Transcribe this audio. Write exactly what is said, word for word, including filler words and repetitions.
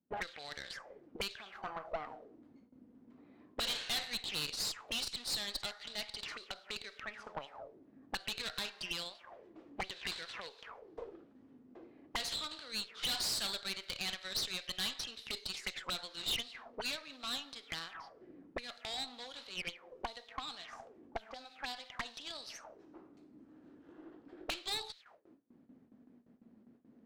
your borders. They come from within. But in every case, these concerns are connected to a bigger principle, a bigger ideal, and a bigger hope. As Hungary just celebrated the anniversary of the nineteen fifty-six revolution, we are reminded that we are all motivated by the promise of democratic ideals. In both